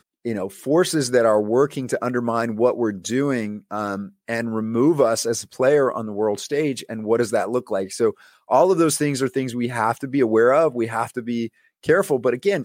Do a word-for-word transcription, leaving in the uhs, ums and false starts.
you know, forces that are working to undermine what we're doing um, and remove us as a player on the world stage. And what does that look like? So all of those things are things we have to be aware of. We have to be careful. But again,